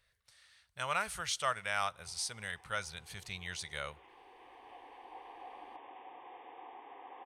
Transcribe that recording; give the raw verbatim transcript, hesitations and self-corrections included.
Now, when I first started out as a seminary president fifteen years ago,